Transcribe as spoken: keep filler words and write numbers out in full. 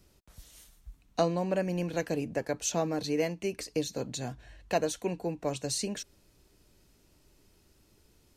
El nombre mínim requerit de capsòmers idèntics és dotze, cadascun compost de cinc